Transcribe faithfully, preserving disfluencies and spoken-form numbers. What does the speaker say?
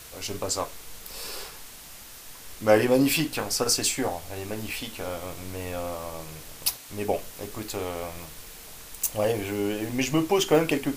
J'aime pas ça. Mais elle est magnifique, hein, ça c'est sûr. Elle est magnifique, euh, mais, euh, mais bon, écoute, euh, ouais, je, mais je me pose quand même quelques